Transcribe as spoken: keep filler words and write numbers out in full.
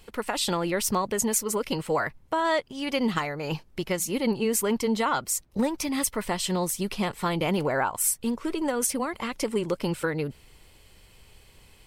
the professional your small business was looking for. But you didn't hire me because you didn't use LinkedIn Jobs. LinkedIn has professionals you can't find anywhere else, including those who aren't actively looking for a new